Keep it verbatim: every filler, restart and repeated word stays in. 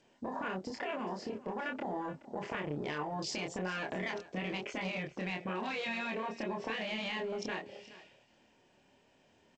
Vad skönt det skulle vara att slippa hålla på och färga och se sina rötter växa ut. Du vet man, oj oj oj, då måste jag gå och färga igen och sådär.